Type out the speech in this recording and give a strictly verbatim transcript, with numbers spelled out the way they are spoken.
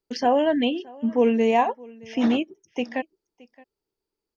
Qualsevol anell booleà finit té característiques.